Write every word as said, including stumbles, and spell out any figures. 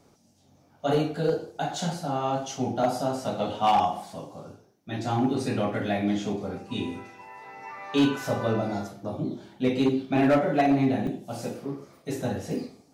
और एक अच्छा सा छोटा सा सर्कल, हाफ सर्कल, मैं चाहूँ तो इसे डॉटेड लाइन में शो करके एक सर्कल बना सकता हूँ, लेकिन मैंने डॉटेड लाइन नहीं डाली और सिर्फ इस तरह से